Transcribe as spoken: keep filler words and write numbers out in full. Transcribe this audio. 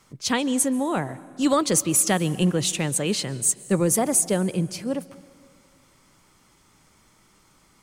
Chinese and more. You won't just be studying English translations. The Rosetta Stone Intuitive